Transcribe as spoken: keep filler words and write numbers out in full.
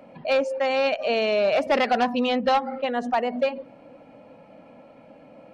este, eh, este reconocimiento que nos parece